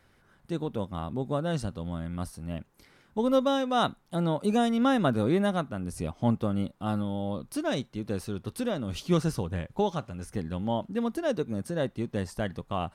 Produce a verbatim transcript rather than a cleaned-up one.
っていうことが僕は大事だと思いますね。僕の場合はあの意外に前までは言えなかったんですよ。本当にあの辛いって言ったりすると辛いのを引き寄せそうで怖かったんですけれども、でも辛い時に辛いって言ったりしたりとか